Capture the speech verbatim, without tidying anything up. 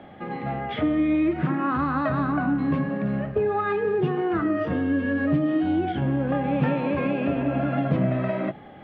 池塘鸳鸯戏水。